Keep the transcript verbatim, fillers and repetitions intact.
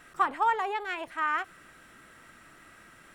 ขอโทษแล้วยังไงคะ